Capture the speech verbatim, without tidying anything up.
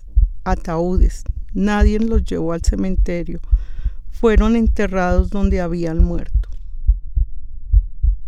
ataúdes. Nadie los llevó al cementerio. Fueron enterrados donde habían muerto.